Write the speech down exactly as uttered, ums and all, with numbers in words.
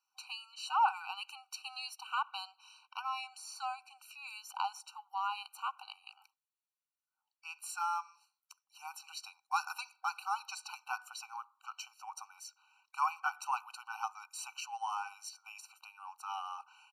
teen show, and it continues to happen, and I am so confused as to why it's happening. It's, um, yeah, it's interesting. I, I think, uh, can I just take that for a second? I've got two thoughts on this. Going back to, like, we're talking about how the sexualized these fifteen-year-olds are,